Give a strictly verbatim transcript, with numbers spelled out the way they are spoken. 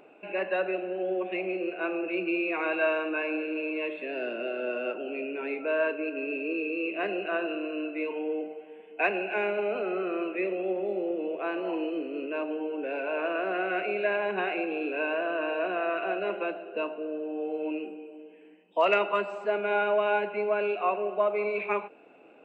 بالروح من أمره على من يشاء من عباده أن أنذروا أن أنذروا أنه لا إله إلا أنا فاتقون. خلق السماوات والأرض بالحق